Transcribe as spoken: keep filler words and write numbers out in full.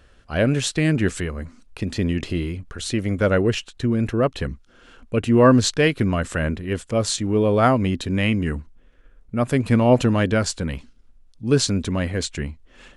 "I understand your feeling," continued he, perceiving that I wished to interrupt him. "But you are mistaken, my friend, if thus you will allow me to name you. Nothing can alter my destiny. Listen to my history.